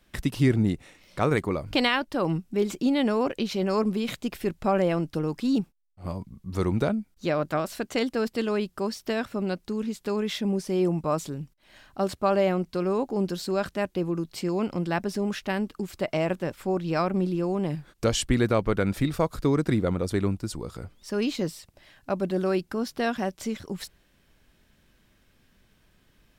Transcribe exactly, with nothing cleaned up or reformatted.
Richtig Hirni. Gell, Regula? Genau, Tom, weil das Innenohr ist enorm wichtig für die Paläontologie. Ja, warum denn? Ja, das erzählt uns der Loïc Costeur vom Naturhistorischen Museum Basel. Als Paläontolog untersucht er die Evolution und Lebensumstände auf der Erde vor Jahrmillionen. Das spielen aber dann viele Faktoren drin, wenn man das untersuchen will. So ist es. Aber der Loïc Costeur hat sich auf